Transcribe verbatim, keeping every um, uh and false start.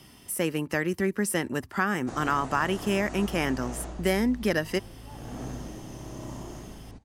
saving thirty-three percent with Prime on all body care and candles. Then get a fifty